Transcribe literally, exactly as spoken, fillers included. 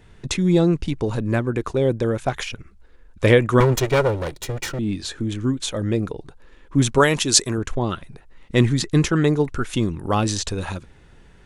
The two young people had never declared their affection. They had grown together like two trees whose roots are mingled, whose branches intertwined, and whose intermingled perfume rises to the heaven.